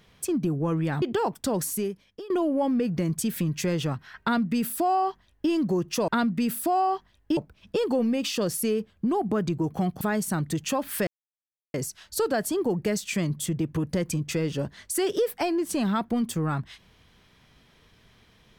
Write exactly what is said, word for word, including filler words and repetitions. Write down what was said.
thing dey worry am. The dog talk say he no wan make dem thief him treasure, and before he go chop and before he, he go make sure say nobody go come advise am to chop first, so that he go get strength to dey protect him treasure. Say if anything happen to am,